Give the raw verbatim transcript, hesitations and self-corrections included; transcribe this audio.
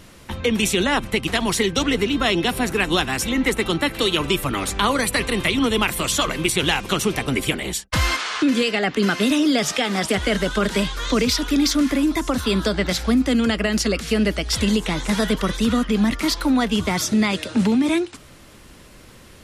En Vision Lab te quitamos el doble del I V A en gafas graduadas, lentes de contacto y audífonos. Ahora hasta el treinta y uno de marzo, solo en Vision Lab. Consulta condiciones. Llega la primavera y las ganas de hacer deporte. Por eso tienes un treinta por ciento de descuento en una gran selección de textil y calzado deportivo de marcas como Adidas, Nike, Boomerang